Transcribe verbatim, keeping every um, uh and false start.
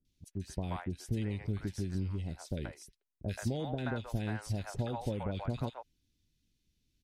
Despite the extreme criticism he has faced, a small band of fans have called for a boycott.